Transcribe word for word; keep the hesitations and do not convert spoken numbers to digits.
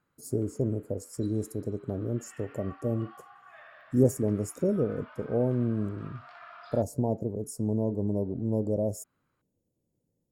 Еще, мне кажется, есть вот этот момент, что контент, если он выстреливает, то он просматривается много много много раз.